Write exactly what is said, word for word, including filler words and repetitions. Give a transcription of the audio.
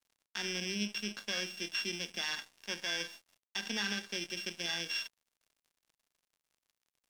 and the need to close the achievement gap for both economically disadvantaged